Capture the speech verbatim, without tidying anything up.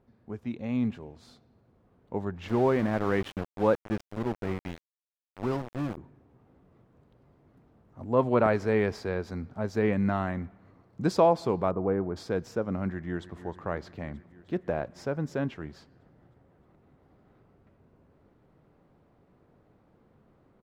with the angels over joy and adoration of what this little baby will do. I love what Isaiah says in Isaiah nine. This also, by the way, was said seven hundred years before Christ came. Get that, seven centuries.